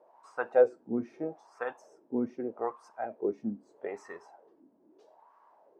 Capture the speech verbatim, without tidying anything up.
such as quotient sets, quotient groups, and quotient spaces.